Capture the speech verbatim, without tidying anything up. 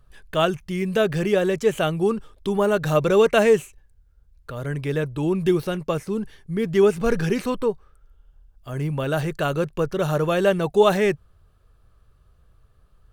काल तीनदा घरी आल्याचे सांगून तू मला घाबरवत आहेस, कारण गेल्या दोन दिवसांपासून मी दिवसभर घरीच होतो आणि मला हे कागदपत्र हरवायला नको आहेत.